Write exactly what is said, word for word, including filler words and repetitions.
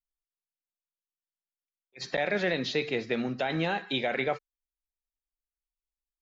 Les terres eren seques, de muntanya i garriga forta.